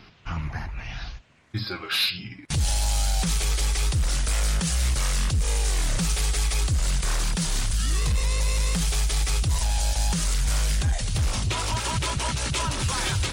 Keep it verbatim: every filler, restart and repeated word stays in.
I'm Batman. It's a shield.